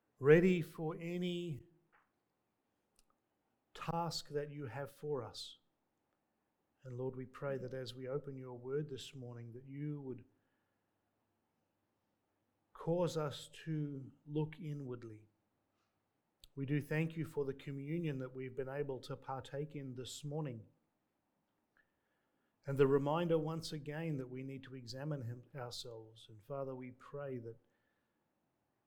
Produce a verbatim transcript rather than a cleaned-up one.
ready for any task that you have for us. And Lord, we pray that as we open your word this morning, that you would cause us to look inwardly. We do thank you for the communion that we've been able to partake in this morning. And the reminder once again that we need to examine him, ourselves. And Father, we pray that